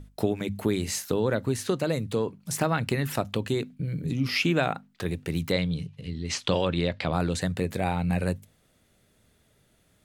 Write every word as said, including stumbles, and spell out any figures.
come questo. Ora, questo talento stava anche nel fatto che mh, riusciva, perché per i temi e le storie a cavallo sempre tra narrativa